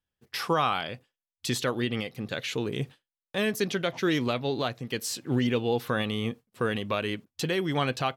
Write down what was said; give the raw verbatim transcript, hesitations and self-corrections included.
try to start reading it contextually. And it's introductory level. I think it's readable for any for anybody. Today, we want to talk